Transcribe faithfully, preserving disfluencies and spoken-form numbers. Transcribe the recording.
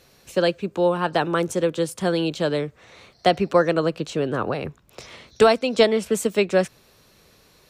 I feel like people have that mindset of just telling each other that people are going to look at you in that way. Do I think gender-specific dress